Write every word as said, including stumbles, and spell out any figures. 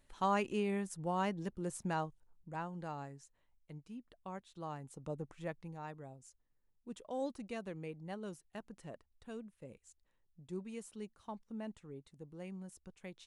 High ears, wide lipless mouth, round eyes, and deep arched lines above the projecting eyebrows, which altogether made Nello's epithet, toad-faced, dubiously complimentary to the blameless Batrachian.